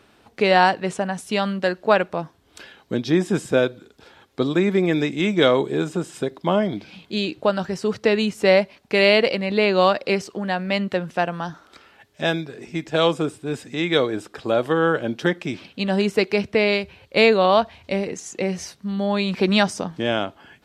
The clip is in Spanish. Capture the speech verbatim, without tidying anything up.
búsqueda de sanación del cuerpo. When Jesus said, believing in the ego is a sick mind. Y cuando Jesús te dice, creer en el ego es una mente enferma. And he tells us this ego is clever and tricky. Y nos dice que este ego es es muy ingenioso. Yeah.